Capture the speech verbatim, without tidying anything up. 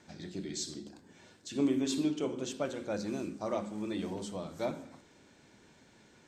이렇게 되어 있습니다. 지금 읽은 십육 절부터 십팔 절까지는 바로 앞부분의 여호수아가